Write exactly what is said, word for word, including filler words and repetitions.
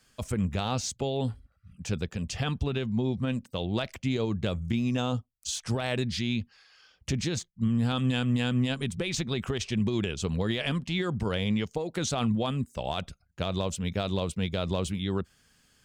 often gospel to the contemplative movement, the Lectio Divina strategy, to just yum, yum, yum, yum. It's basically Christian Buddhism, where you empty your brain, you focus on one thought, God loves me, God loves me, God loves me. You re-